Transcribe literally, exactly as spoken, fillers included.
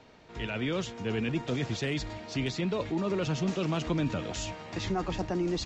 El adiós de Benedicto dieciséis sigue siendo uno de los asuntos más comentados. Es una cosa tan inesperada.